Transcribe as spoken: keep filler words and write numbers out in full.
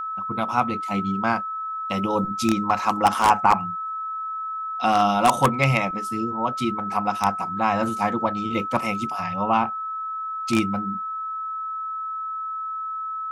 คุณภาพเหล็กไทยดีมากแต่โดนจีนมาทำราคาต่ำเอ่อแล้วคนก็แห่ไปซื้อเพราะว่าจีนมันทำราคาต่ำได้แล้วสุดท้ายทุกวันนี้เหล็กก็แพงชิบหายเพราะว่าจีนมัน